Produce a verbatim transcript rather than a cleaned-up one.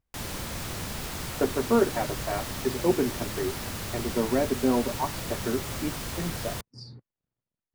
The preferred habitat is open country, and the red-billed oxpecker eats insects.